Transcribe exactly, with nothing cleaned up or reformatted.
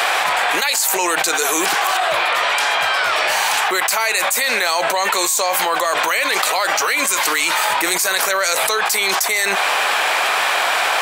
Nice floater to the hoop. We're tied at ten now. Broncos sophomore guard Brandon Clark drains the three, giving Santa Clara a thirteen ten